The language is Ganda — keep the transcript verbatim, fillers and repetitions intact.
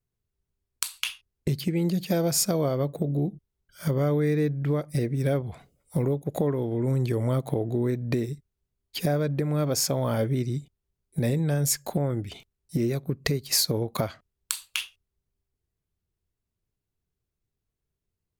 Ekibinja ky'abasawo abakugu abaweereddwa ebirabo olw'okukola obulungi omwaka oguwedde kyabaddemu abasawo abiri naye Nancy Kombi ye yakutte ekisooka.